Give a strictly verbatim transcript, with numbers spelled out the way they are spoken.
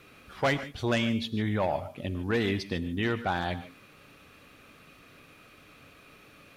White Plains, New York, and raised in nearby